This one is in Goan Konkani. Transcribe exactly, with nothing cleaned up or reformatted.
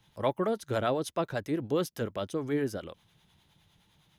रोखडोच घरा वचपाखातीर बस धरपाचो वेळ जालो.